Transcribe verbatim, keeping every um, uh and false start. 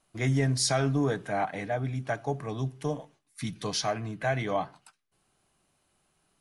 Gehien saldu eta erabilitako produktu fitosanitarioa.